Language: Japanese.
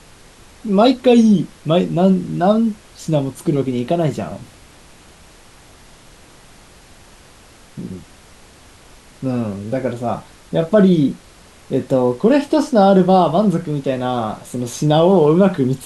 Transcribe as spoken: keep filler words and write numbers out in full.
毎回、毎、何、何品も作るわけにいかないじゃん。うん。うん。だからさ、やっぱり、えっと、これ一品あれば満足みたいな、その品をうまく見つ